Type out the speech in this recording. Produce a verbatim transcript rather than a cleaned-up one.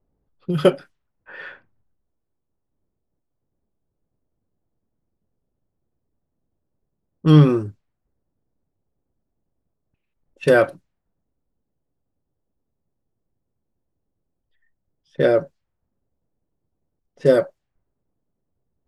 Hmm, siap, siap, siap.